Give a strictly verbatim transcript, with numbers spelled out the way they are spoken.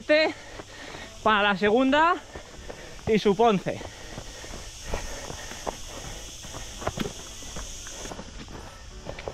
Este para la segunda y su ponce.